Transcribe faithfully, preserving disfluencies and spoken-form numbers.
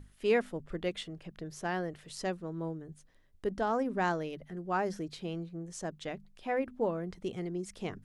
fearful prediction kept him silent for several moments, but Dolly rallied and, wisely changing the subject, carried war into the enemy's camp